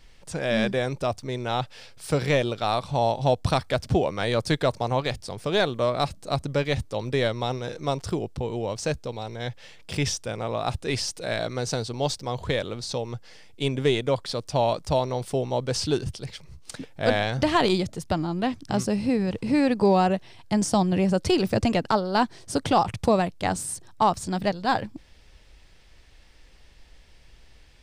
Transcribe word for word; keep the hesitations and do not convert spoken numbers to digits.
Mm. Det är inte att mina föräldrar har, har prackat på mig. Jag tycker att man har rätt som förälder att, att berätta om det man, man tror på, oavsett om man är kristen eller ateist. Men sen så måste man själv som individ också ta, ta någon form av beslut. Liksom. Och det här är jättespännande. Alltså hur, hur går en sån resa till? För jag tänker att alla såklart påverkas av sina föräldrar.